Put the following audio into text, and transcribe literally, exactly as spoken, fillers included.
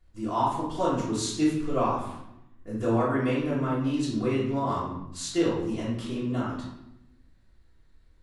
The awful plunge was stiff put off, and though I remained on my knees and waited long, still the end came not.